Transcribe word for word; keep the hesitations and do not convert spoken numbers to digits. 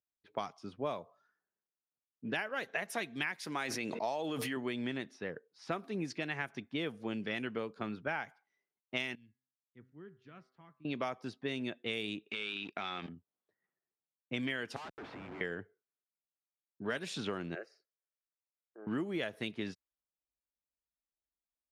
spots as well. That right. That's like maximizing all of your wing minutes there. Something is going to have to give when Vanderbilt comes back. And if we're just talking about this being a a um a meritocracy here, Reddishes are in this. Rui, I think, is